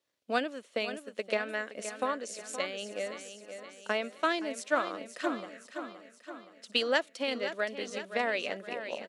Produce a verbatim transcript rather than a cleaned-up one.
One of the things of the that the Gamma is fondest of saying is, I am fine and strong, come now, come now, come now. To be left-handed renders you very enviable.